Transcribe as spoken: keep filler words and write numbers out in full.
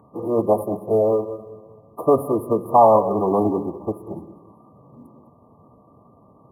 The iridescent hair curses her child in the language of Christians.